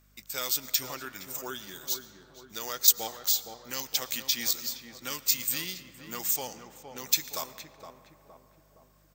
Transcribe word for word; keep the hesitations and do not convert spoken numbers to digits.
eight thousand two hundred four years. No Xbox, no Chuck E. Cheese's, no T V, no phone, no TikTok.